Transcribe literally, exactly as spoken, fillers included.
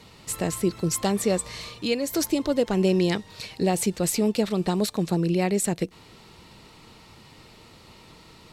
estas circunstancias y en estos tiempos de pandemia, la situación que afrontamos con familiares afectados